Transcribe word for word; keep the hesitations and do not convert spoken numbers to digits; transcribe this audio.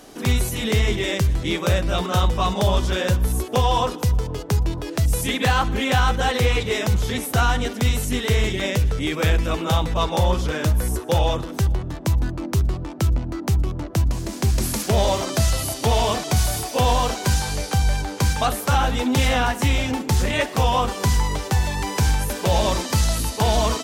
Веселее, и в этом нам поможет спорт. Себя преодолеем, жизнь станет веселее, и в этом нам поможет спорт. Спорт, спорт, спорт. Поставим не один рекорд.